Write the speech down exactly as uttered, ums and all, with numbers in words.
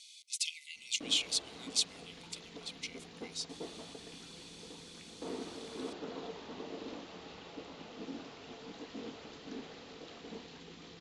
This telegram news reached us only this morning, continued Wizard Jaffa Press.